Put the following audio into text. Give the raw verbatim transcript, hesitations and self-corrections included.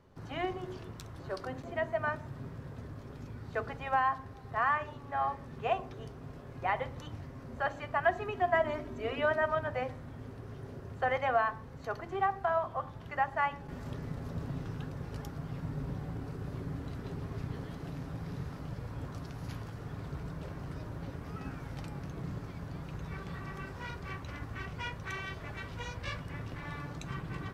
じゅうにじ食事知らせます。食事は隊員の元気、やる気、そして楽しみとなる重要なものです。それでは食事ラッパをお聞きください。